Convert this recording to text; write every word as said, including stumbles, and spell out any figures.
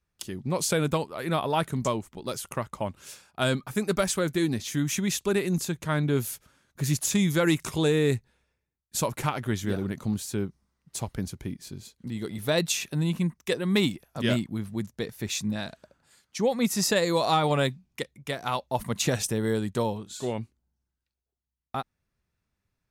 you. Not saying I don't, you know, I like them both, but let's crack on. Um, I think the best way of doing this, should, should we split it into kind of, because there's two very clear sort of categories really yeah. when it comes to toppings of pizzas. You got your veg, and then you can get the meat. A yeah. meat with with a bit of fish in there. Do you want me to say what I want to get get out off my chest here early doors? Go on.